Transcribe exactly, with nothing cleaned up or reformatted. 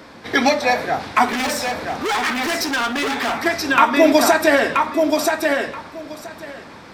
Agnes, we are getting America. A Congo Sate, a Congo Sate.